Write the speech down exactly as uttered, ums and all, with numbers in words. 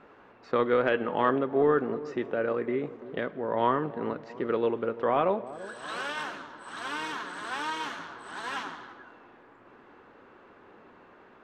So I'll go ahead and arm the board, and let's see if that L E D, yep, we're armed, and let's give it a little bit of throttle.